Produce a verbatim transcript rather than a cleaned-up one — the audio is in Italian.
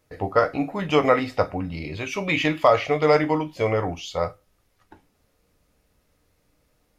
Epoca in cui il giornalista pugliese subisce il fascino della rivoluzione russa.